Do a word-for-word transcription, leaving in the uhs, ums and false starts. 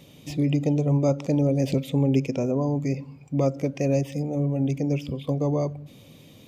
इस वीडियो के अंदर हम बात करने वाले हैं सरसों मंडी के ताज़ा भावों की। बात करते हैं रायसेन और मंडी के अंदर सरसों का भाव।